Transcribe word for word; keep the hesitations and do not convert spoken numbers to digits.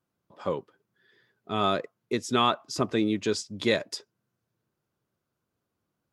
hope. Uh, it's not something you just get.